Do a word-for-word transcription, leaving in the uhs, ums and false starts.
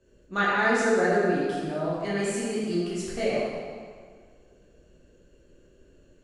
My eyes are rather weak, you know, and I see the ink is pale.